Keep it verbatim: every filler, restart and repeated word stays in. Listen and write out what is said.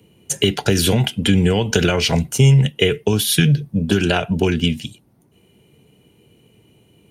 est présente du nord de l'Argentine et au sud de la Bolivie.